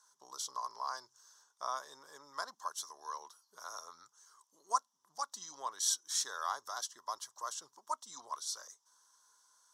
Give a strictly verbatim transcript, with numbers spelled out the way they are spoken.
listen online uh, in, in many parts of the world. Um, what what do you want to share? I've asked you a bunch of questions, but what do you want to say?